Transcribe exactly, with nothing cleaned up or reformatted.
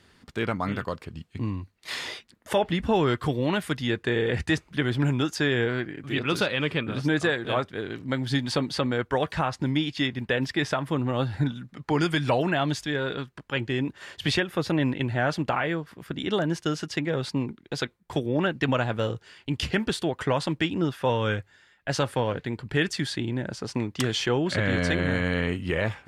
Det er der mange, der godt kan lide. Ikke? Mm. For at blive på øh, corona, fordi at, øh, det bliver vi simpelthen nødt til... Øh, vi er nødt til at anerkende det. Nødt til at, ja. også, øh, man kan sige, som, som uh, broadcastende medie i den danske samfund, man er også bundet ved lov nærmest ved at bringe det ind. Specielt for sådan en, en herre som dig jo, fordi et eller andet sted, så tænker jeg jo sådan, altså corona, det må da have været en kæmpe stor klods om benet for... Øh, Altså for den competitive scene, altså sådan de her shows og de her ting? Øh, ja,